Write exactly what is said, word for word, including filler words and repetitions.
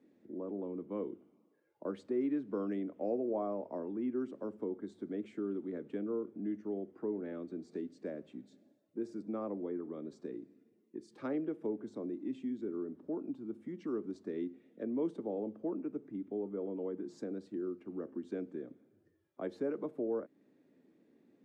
let alone a vote. Our state is burning, all the while our leaders are focused to make sure that we have gender-neutral pronouns in state statutes. This is not a way to run a state. It's time to focus on the issues that are important to the future of the state, and most of all, important to the people of Illinois that sent us here to represent them. I've said it before.